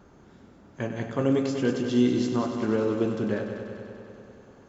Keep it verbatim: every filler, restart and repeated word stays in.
An economic strategy is not irrelevant to that.